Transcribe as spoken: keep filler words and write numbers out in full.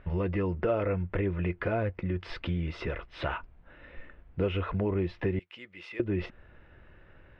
владел даром привлекать людские сердца. Даже хмурые старики, беседуя с